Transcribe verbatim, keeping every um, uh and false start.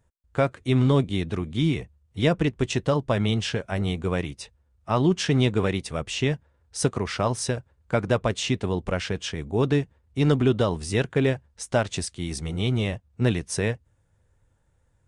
Как и многие другие, я предпочитал поменьше о ней говорить, а лучше не говорить вообще, сокрушался, когда подсчитывал прошедшие годы и наблюдал в зеркале старческие изменения на лице,